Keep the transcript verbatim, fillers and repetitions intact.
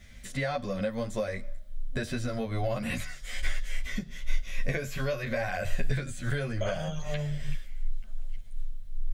it's Diablo, and everyone's like, this isn't what we wanted. It was really bad. It was really bad. Um...